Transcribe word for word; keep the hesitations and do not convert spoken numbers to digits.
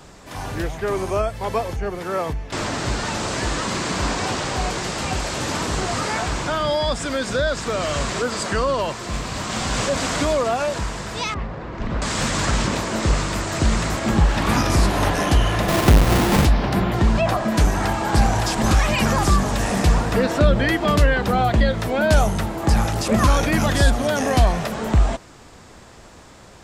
You're scrubbing the butt? My butt was scrubbing the ground. How awesome is this though? This is cool. This is cool, right? Yeah. It's so deep over here, bro. I can't swim. It's so deep I can't swim, bro.